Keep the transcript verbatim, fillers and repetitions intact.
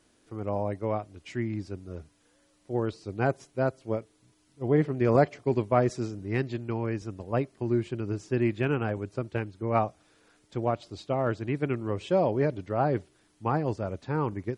from it all. I go out in the trees and the forests, and that's that's what, away from the electrical devices and the engine noise and the light pollution of the city, Jen and I would sometimes go out to watch the stars. And even in Rochelle, we had to drive miles out of town to get